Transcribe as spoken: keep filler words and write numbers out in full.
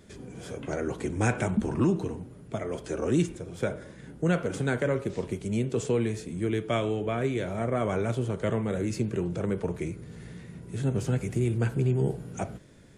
O sea, para los que matan por lucro, para los terroristas. O sea, una persona, Carol, que porque quinientos soles y yo le pago, va y agarra a balazos a Carol Maraví sin preguntarme por qué. Es una persona que tiene el más mínimo